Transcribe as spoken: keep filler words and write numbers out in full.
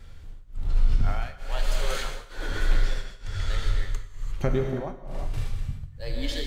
Alright, one, two. How do you open what? Like usually